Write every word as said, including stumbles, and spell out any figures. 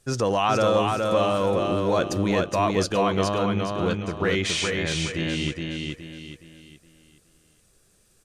This is a lot of, a lot of uh, what we had thought was going on with the race and the